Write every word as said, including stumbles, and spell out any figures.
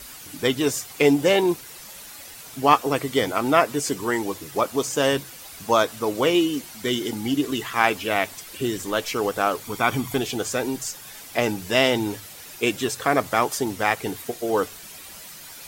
They just, and then, like, again, I'm not disagreeing with what was said, but the way they immediately hijacked his lecture without without him finishing a sentence, and then it just kind of bouncing back and forth